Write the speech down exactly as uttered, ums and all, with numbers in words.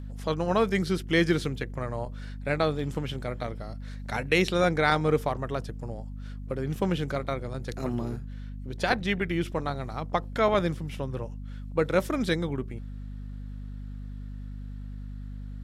First one of the things is plagiarism check பண்ணணும். ரெண்டாவது information கரெக்டாக இருக்கா. கடைசியில் தான் கிராமர் ஃபார்மேட்லாம் செக் பண்ணுவோம். பட் இன்ஃபர்மேஷன் கரெக்டாக இருக்கா தான் செக் பண்ணுவோம். இப்போ சாட் ஜிபிடி யூஸ் பண்ணாங்கன்னா பக்காவாக அது இன்ஃபர்மேஷன் வந்துடும். பட் ரெஃபரன்ஸ் எங்கே கொடுப்பீங்க?